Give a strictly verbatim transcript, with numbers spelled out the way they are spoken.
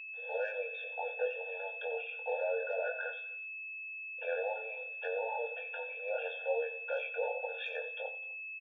nueve y cincuenta y un minutos, hora de Caracas. Le doy, te doy justito guía es noventa y dos por ciento.